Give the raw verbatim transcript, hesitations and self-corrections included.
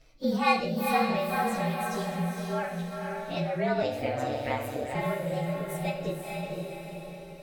He had in some way fostered its teeth in New York, and the railway cryptic frescoes more than they expected.